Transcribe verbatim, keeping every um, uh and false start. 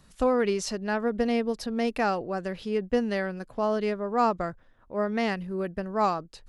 Authorities had never been able to make out whether he had been there in the quality of a robber or a man who had been robbed.